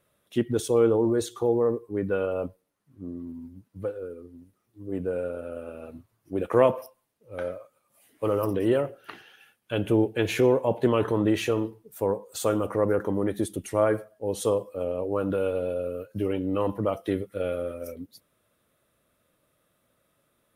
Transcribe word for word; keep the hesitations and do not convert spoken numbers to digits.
keep the soil always covered with a with a with a crop uh, all along the year, and to ensure optimal condition for soil microbial communities to thrive also uh, when the during non-productive uh,